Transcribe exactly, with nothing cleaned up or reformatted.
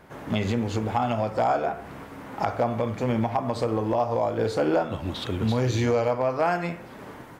Mwenyezi Mungu Subhanahu wa Ta'ala akampa Mtume Muhammad sallallahu alaihi wasallam mwezi wa Ramadhani